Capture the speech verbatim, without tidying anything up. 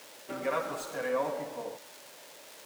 Il grado stereotipo